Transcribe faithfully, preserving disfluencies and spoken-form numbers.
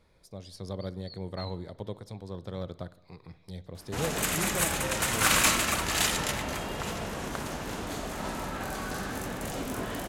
snaží sa zabrať nejakému vrahovi. A potom, keď som pozeral trailer, tak mm, nie, proste nie.